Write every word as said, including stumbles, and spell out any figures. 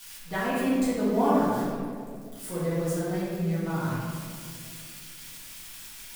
Dive into the water, for there was a lake nearby.